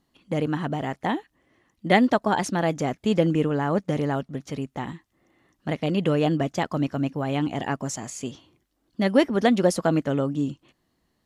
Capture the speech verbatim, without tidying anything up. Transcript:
dari Mahabharata, dan tokoh Asmara Jati dan Biru Laut dari Laut Bercerita. Mereka ini doyan baca komik-komik wayang R A Kosasih. Nah gue kebetulan juga suka mitologi.